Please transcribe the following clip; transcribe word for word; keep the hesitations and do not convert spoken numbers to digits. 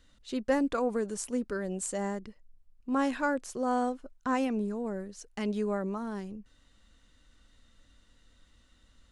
She bent over the sleeper and said, "My heart's love, I am yours, and you are mine."